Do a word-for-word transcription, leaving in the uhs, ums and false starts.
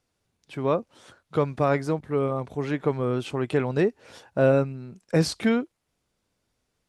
tu vois, comme par exemple euh, un projet comme euh, sur lequel on est. Euh, est-ce que